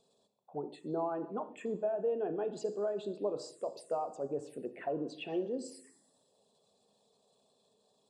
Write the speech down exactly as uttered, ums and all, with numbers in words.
zero point nine, not too bad there, no major separations, a lot of stop-starts, I guess, for the cadence changes.